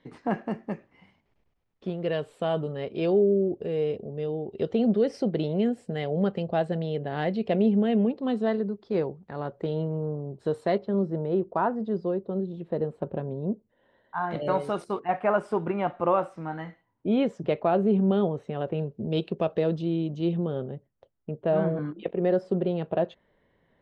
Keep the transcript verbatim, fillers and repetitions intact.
Que engraçado, né? Eu, eh, o meu, eu tenho duas sobrinhas, né? Uma tem quase a minha idade, que a minha irmã é muito mais velha do que eu. Ela tem dezessete anos e meio, quase dezoito anos de diferença para mim. Ah, então sua so- é aquela sobrinha próxima, né? Isso, que é quase irmão, assim, ela tem meio que o papel de, de irmã, né? Então, Uhum. minha primeira sobrinha